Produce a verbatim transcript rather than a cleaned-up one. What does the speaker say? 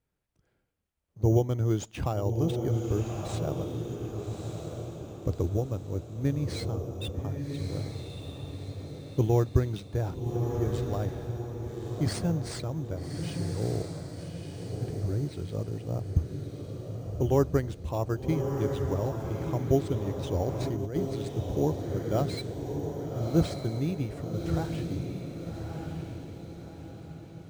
The woman who is childless gives birth to seven, but the woman with many sons pines away. The Lord brings death, he is life. He sends some down to Sheol, and he raises others up. The Lord brings poverty and gives wealth. He humbles and he exalts. He raises the poor from the dust and lifts the needy from the trash heap.